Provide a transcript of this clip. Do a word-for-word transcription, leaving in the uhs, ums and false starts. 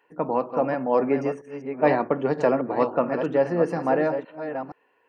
का बहुत कम है, मॉर्गेजेस का यहाँ पर जो है चलन बहुत कम है। तो जैसे जैसे हमारे